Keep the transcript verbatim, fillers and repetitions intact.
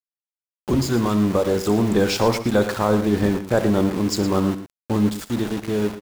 Unzelmann war der Sohn der Schauspieler Karl Wilhelm Ferdinand Unzelmann und Friederike